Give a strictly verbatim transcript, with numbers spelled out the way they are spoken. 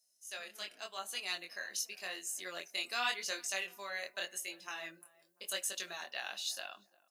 So it's like a blessing and a curse because you're like, thank God, you're so excited for it, but at the same time, it's like such a mad dash, so.